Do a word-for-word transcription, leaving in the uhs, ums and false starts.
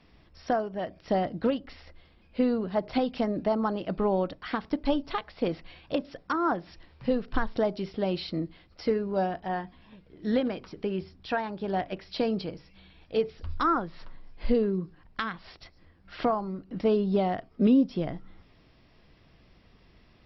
so that uh, Greeks who had taken their money abroad have to pay taxes. It's us who've passed legislation to uh, uh, limit these triangular exchanges. It's us who asked from the uh, media